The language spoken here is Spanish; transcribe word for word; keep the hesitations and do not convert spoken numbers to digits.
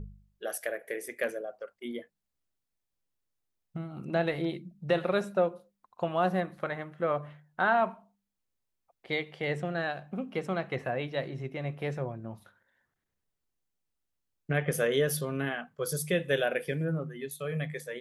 las características de la tortilla. Mm, dale, y del resto, ¿cómo hacen, por ejemplo, ah, que, que es una, que es una quesadilla y si tiene queso o no? Una quesadilla es una, pues es que de la región de donde yo soy, una quesadilla